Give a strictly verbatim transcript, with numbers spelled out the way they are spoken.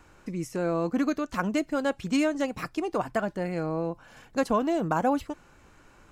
있어요. 그리고 또 당대표나 비대위원장이 바뀌면 또 왔다 갔다 해요. 그러니까 저는 말하고 싶은